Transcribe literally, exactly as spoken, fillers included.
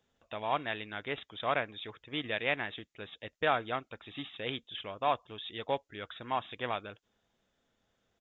Annelinna keskuse arendusjuht Viljar Jänes ütles, et peagi antakse sisse ehitusloa taotlus ja kopp lüüakse maasse kevadel.